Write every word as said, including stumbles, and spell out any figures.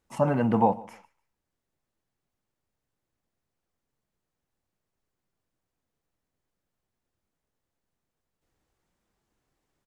حصان الانضباط.